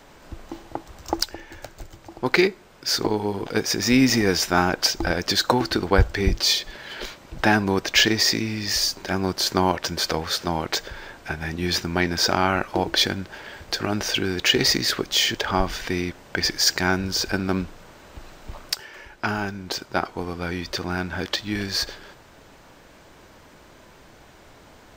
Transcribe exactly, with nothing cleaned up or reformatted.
Okay, so it's as easy as that. Uh, just go to the web page, download the traces, download Snort, install Snort, and then use the minus R option to run through the traces, which should have the basic scans in them, and that will allow you to learn how to use